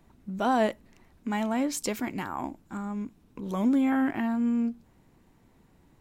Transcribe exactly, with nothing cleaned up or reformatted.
But my life's different now. Um, lonelier and